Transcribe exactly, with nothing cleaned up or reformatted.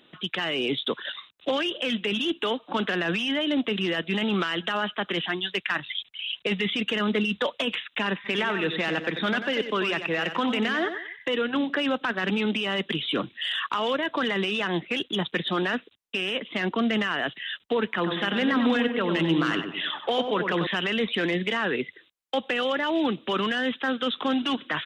de esto. Hoy el delito contra la vida y la integridad de un animal daba hasta tres años de cárcel. Es decir, que era un delito excarcelable, o sea, la persona podía quedar condenada, pero nunca iba a pagar ni un día de prisión. Ahora, con la ley Ángel, las personas que sean condenadas por causarle la muerte a un animal o por causarle lesiones graves, o peor aún, por una de estas dos conductas,